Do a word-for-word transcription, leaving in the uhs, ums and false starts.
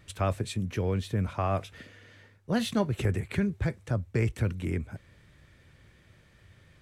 Staff at St Johnstone, Hearts. Let's not be kidding, couldn't pick a better game.